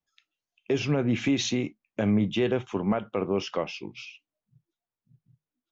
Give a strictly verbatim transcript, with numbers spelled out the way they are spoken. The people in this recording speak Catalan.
És un edifici amb mitgera format per dos cossos.